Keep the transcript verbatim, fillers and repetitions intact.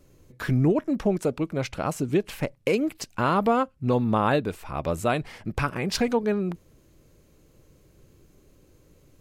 Knotenpunkt Saarbrückener Straße wird verengt, aber normal befahrbar sein. Ein paar Einschränkungen